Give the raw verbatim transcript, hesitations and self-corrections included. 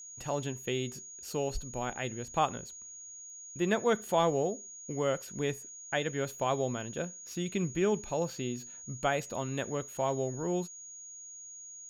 intelligent feeds sourced by A W S partners. The network firewall works with A W S Firewall Manager, so you can build policies based on network firewall rules.